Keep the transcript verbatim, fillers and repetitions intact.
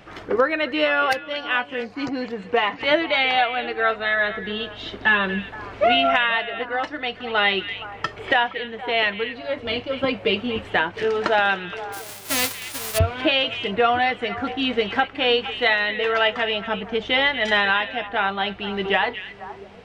We're gonna do a thing after and see whose is best. The other day when the girls and I were at the beach, um, we had, the girls were making like stuff in the sand. What did you guys make? It was like baking stuff. It was um, cakes and donuts and cookies and cupcakes, and they were like having a competition, and then I kept on like being the judge.